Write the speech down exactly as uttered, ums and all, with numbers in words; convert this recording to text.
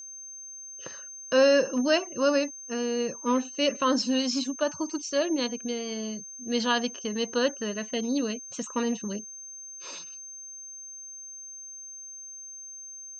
Heu, ouais, ouais, ouais, heu, on le fait enfin je j'y joue pas trop toute seule, mais avec mes mais genre avec mes potes, heu, la famille, ouais, c'est ce qu'on aime jouer.